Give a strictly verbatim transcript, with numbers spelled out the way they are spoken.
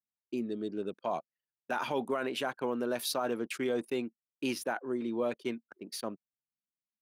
in the middle of the park. That whole Granit Xhaka on the left side of a trio thing, is that really working? I think some